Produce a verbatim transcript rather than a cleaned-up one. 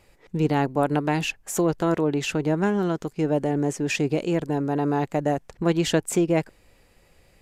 Virág Barnabás szólt arról is, hogy a vállalatok jövedelmezősége érdemben emelkedett, vagyis a cégek